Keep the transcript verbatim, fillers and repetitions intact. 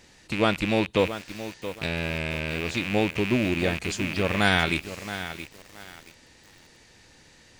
tutti quanti molto, eh, così, molto duri anche sui giornali.